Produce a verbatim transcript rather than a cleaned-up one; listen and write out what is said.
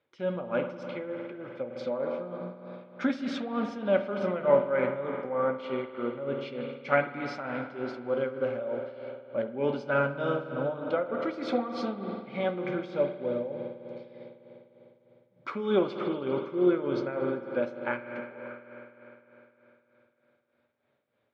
Tim, I liked his character, felt sorry for him. Christy Swanson, at first I'm like, oh great, another blonde chick or another chick trying to be a scientist or whatever the hell. Like, world is not enough, no one in the dark. But Christy Swanson handled herself well. Coolio was Coolio. Coolio was not really the best actor.